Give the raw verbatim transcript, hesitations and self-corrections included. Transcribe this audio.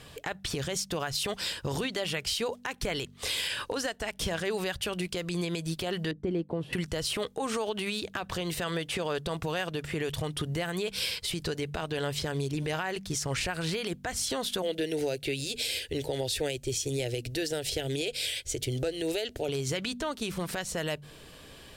Happy Restauration, rue d'Ajaccio à Calais. Aux attaques, réouverture du cabinet médical de téléconsultation aujourd'hui, après une fermeture temporaire depuis le trente août dernier. Suite au départ de l'infirmier libéral qui s'en chargeait, les patients seront de nouveau accueillis. Une convention a été signée avec deux infirmiers. C'est une bonne nouvelle pour les habitants qui font face à la